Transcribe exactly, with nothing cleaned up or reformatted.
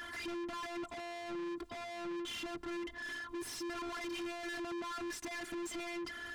Nothing by an old, old shepherd, with snow white hair and a long staff in his hand.